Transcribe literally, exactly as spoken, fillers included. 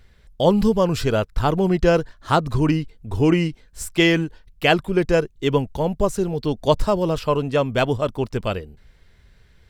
অন্ধ মানুষেরা থার্মোমিটার, হাতঘড়ি, ঘড়ি, স্কেল, ক্যালকুলেটর এবং কম্পাসের মতো কথা বলা সরঞ্জাম ব্যবহার করতে পারেন।